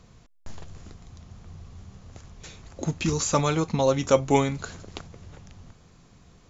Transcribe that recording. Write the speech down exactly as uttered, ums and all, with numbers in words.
купил самолет малавита боинг